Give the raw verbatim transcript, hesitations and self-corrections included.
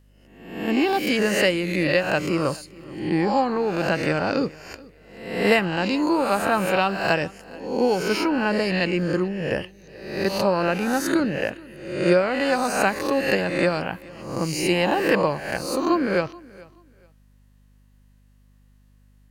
Hela tiden säger Gud detta till oss. Du har något att göra upp. Lämna din gåva framför altaret och försona dig med din broder. Betala dina skulder. Gör det jag har sagt åt dig att göra. Kom sedan tillbaka så kommer vi att